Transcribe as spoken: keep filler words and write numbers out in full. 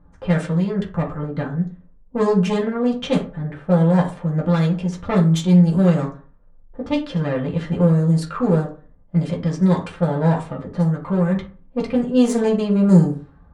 carefully and properly done, will generally chip and fall off when the blank is plunged in the oil, particularly if the oil is cool, and if it does not fall off of its own accord, it can easily be removed.